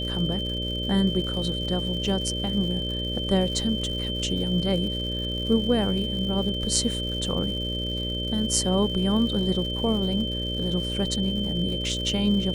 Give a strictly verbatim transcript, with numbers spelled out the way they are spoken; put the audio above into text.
comeback, and because of Devil Judd's anger at their attempt to capture young Dave, were wary and rather pacificatory. And so, beyond a little quarreling, a little threatening, and the exchange of